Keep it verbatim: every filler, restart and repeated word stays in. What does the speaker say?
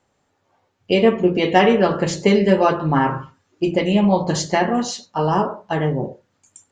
Era propietari del castell de Godmar i tenia moltes terres a l'Alt Aragó.